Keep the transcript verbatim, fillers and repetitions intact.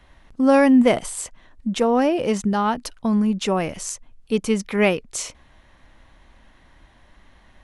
Learn this. Joy is not only joyous, it is great.